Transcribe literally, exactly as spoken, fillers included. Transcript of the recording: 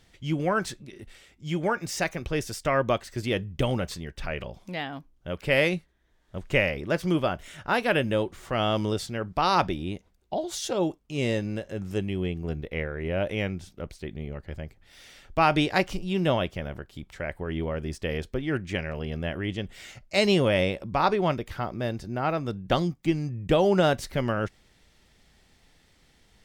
You weren't you weren't in second place to Starbucks because you had donuts in your title. No. Okay? Okay, let's move on. I got a note from listener Bobby, also in the New England area and upstate New York, I think. Bobby, I can, you know I can't ever keep track where you are these days, but you're generally in that region. Anyway, Bobby wanted to comment not on the Dunkin' Donuts commercial,